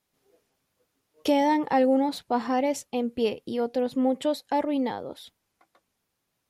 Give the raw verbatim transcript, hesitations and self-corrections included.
Quedan algunos pajares en pie y otros muchos arruinados.